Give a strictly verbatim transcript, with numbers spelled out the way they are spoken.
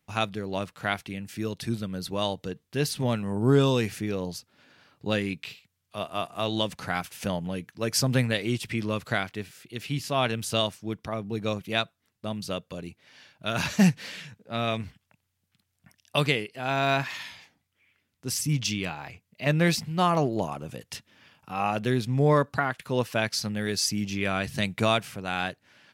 have their Lovecraftian feel to them as well. But this one really feels like a, a Lovecraft film, like like something that H P Lovecraft, if if he saw it himself, would probably go, "Yep, thumbs up, buddy." Uh, um, okay, uh, the C G I, and there's not a lot of it. Uh, there's more practical effects than there is C G I. Thank God for that.